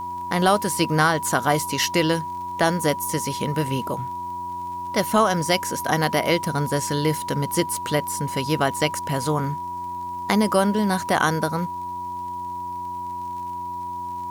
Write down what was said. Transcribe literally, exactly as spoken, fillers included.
Ein lautes Signal zerreißt die Stille, dann setzt sie sich in Bewegung. Der V M sechs ist einer der älteren Sessellifte mit Sitzplätzen für jeweils sechs Personen. Eine Gondel nach der anderen